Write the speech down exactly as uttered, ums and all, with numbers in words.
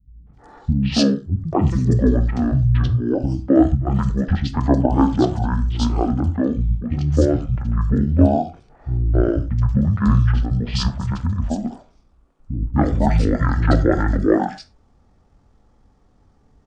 So, I think we'll go into two more, but I think we'll just pick up our heads after we say how did that go? Was it fun? Did people learn? Uh, did people engage? And then we'll see if we take it any further. Now, first of all, I'm going to jump on in the water.